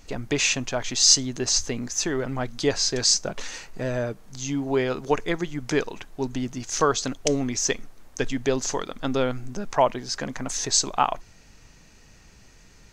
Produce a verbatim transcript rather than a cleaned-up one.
ambition to actually see this thing through, and my guess is that uh, you will, whatever you build will be the first and only thing that you build for them, and the, the project is going to kind of fizzle out.